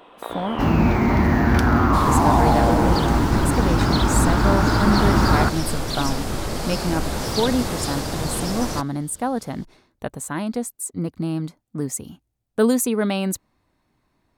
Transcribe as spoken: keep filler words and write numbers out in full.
Four. Discovery that would lead to the excavation of several hundred fragments of bone, making up forty percent of a single hominin skeleton that the scientists nicknamed Lucy. The Lucy remains